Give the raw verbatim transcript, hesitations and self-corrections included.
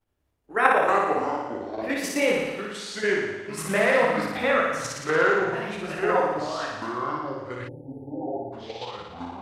Rabble. Rabble. Who sinned? Who sinned? This man or his parents? Man or his parents? And he was born blind.